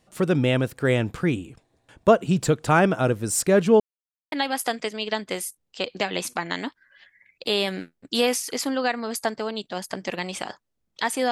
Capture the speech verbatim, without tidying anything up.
for the Mammoth Grand Prix. But he took time out of his schedule. Hay bastantes migrantes que, de habla hispana, ¿no? Eh, y es, es un lugar muy bastante bonito, bastante organizado. Ha sido